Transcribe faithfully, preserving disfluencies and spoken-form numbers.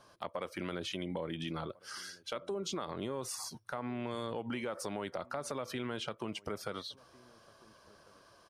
apară filmele și în limba originală. Și atunci, na, eu sunt cam obligat să mă uit acasă la filme și atunci prefer